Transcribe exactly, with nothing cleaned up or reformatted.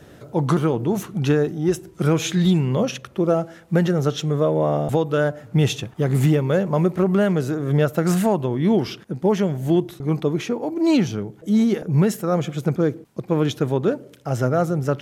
ogrodów, gdzie jest roślinność, która będzie nam zatrzymywała wodę w mieście. Jak wiemy, mamy problemy z, w miastach z wodą już. Poziom wód gruntowych się obniżył i my staramy się przez ten projekt odprowadzić te wody, a zarazem zacząć